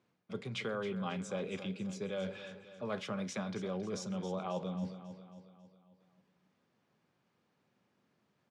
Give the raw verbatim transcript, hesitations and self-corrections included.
a contrarian mindset if you consider Electronic Sound to be a listenable album.